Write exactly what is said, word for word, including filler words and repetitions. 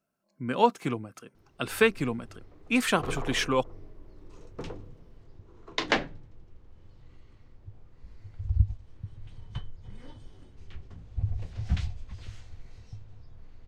מאות קילומטרים, אלפי קילומטרים. אי אפשר פשוט לשלוח.